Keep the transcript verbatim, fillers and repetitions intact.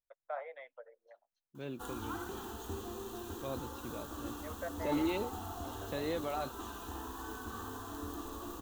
लगता ही नहीं पड़ेगी हमें। बिल्कुल बिल्कुल, बहुत अच्छी बात है। न्यूटन ने चलिए, न्यूटन ने चलिए बड़ा